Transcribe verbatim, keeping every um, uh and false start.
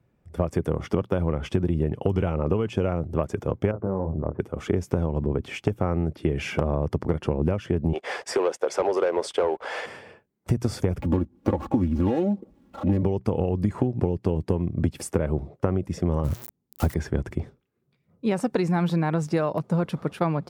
dvadsiateho štvrtého na Štedrý deň od rána do večera, dvadsiateho piateho, dvadsiateho šiesteho lebo veď Štefán, tiež to pokračovalo ďalšie dni, Silvester samozrejmosťou. Tieto sviatky boli trošku výzvou, nebolo to o oddychu, bolo to o tom byť v strehu. Tami, ty si mala aké sviatky? Ja sa priznám, že na rozdiel od toho, čo počúvam od